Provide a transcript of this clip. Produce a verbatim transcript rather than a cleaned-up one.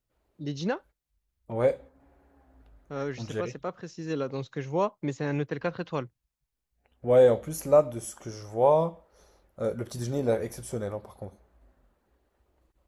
Les Dina? Ouais, Euh, je on sais pas, dirait. c'est pas précisé là dans ce que je vois, mais c'est un hôtel quatre étoiles. Ouais, en plus, là, de ce que je vois, euh, le petit déjeuner, il est exceptionnel, hein, par contre.